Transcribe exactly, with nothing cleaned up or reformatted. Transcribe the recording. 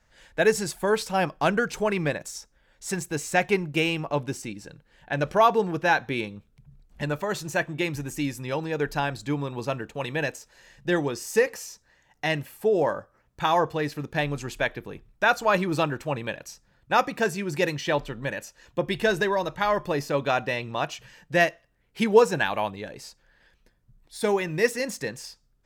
That is his first time under twenty minutes since the second game of the season. And the problem with that being, in the first and second games of the season, the only other times Dumoulin was under twenty minutes, there was six and four power plays for the Penguins respectively. That's why he was under twenty minutes. Not because he was getting sheltered minutes, but because they were on the power play so goddamn much that he wasn't out on the ice. So in this instance,